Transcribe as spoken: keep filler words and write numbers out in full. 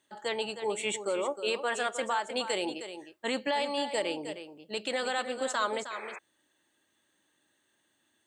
करने की कोशिश करो, ये पर्सन आपसे बात नहीं करेंगे, रिप्लाई नहीं करेंगे, लेकिन अगर आप इनको सामने सामने